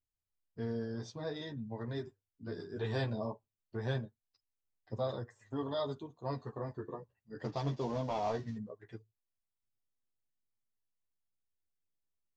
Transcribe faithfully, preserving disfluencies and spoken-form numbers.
آه، اسمها ايه المغنية دي؟ ل- ريهانة، اه ريهانة. كانت ع- كانت في أغنية قاعدة تقول كرانك كرانك كرانك. كانت عملت أغنية مع عيني قبل كده.